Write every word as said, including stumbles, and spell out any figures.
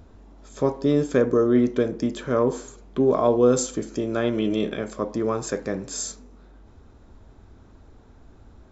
fourteen February twenty twelve, two hours fifty nine minutes and forty one Seconds.